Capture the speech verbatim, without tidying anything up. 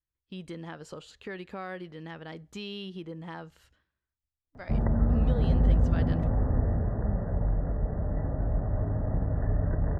He didn't have a social security card. He didn't have an I D. He didn't have right. a million things of identification.